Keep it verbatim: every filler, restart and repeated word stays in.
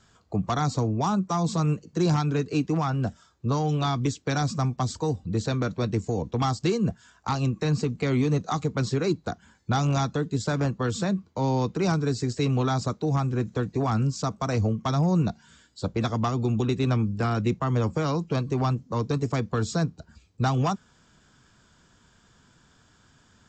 kumpara sa one thousand three hundred eighty-one noong uh, bisperas ng Pasko, December twenty-fourth. Tumaas din ang intensive care unit occupancy rate ng uh, thirty-seven percent o three hundred sixteen mula sa two hundred thirty-one sa parehong panahon. Sa pinakabagong buletin ng uh, Department of Health, twenty-one o twenty-five percent ng one